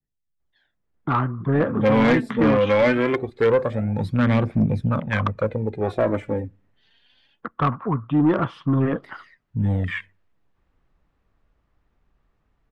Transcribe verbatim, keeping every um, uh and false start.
عداء لو عايز بويك لو ماشي. عايز اقول لك اختيارات عشان الاسماء، انا عارف ان الاسماء يعني بتاعتهم بتبقى صعبة شوية. طب اديني اسماء. ماشي.